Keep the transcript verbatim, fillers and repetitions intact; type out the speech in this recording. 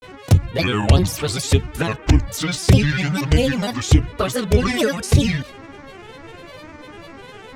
There once was a ship that put to sea, and the name of the ship was the Bully of the Sea.